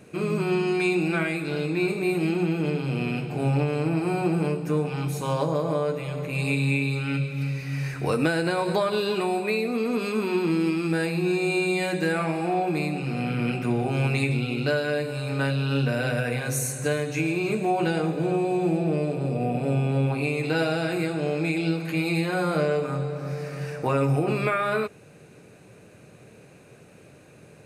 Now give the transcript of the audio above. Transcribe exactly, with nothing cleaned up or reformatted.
من علم إن كنتم صادقين ومن أضل ممن يدعو من دون الله من لا يستجيب له إلى يوم القيامة وهم عن